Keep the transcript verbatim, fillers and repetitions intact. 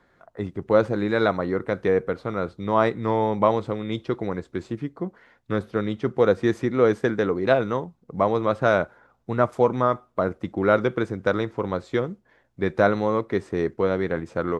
y que pueda salir a la mayor cantidad de personas. No hay, no vamos a un nicho como en específico. Nuestro nicho, por así decirlo, es el de lo viral, ¿no? Vamos más a una forma particular de presentar la información de tal modo que se pueda viralizar